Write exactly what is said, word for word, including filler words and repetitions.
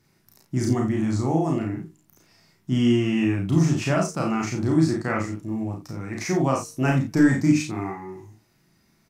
і змобілізованими. І дуже часто наші друзі кажуть, ну от, якщо у вас навіть теоретично